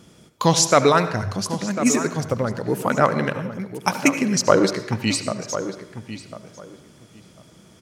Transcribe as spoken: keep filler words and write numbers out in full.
Costa Blanca. Costa, Costa Blanca. Is it the Costa Blanca? We'll find out in a minute. I think it is, but I always get confused about this. I always get confused about this.